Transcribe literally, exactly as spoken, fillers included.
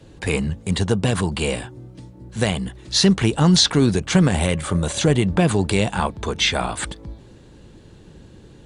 pin into the bevel gear. Then, simply unscrew the trimmer head from the threaded bevel gear output shaft.